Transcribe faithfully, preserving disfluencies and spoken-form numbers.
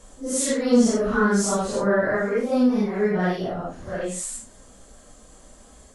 Mister Green took upon himself to order everything and everybody about the place.